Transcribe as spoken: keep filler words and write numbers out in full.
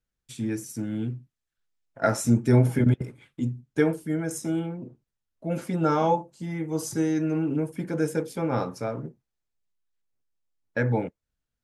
assim, assim, tem um filme e tem um filme assim com um final que você não, não fica decepcionado, sabe? É bom.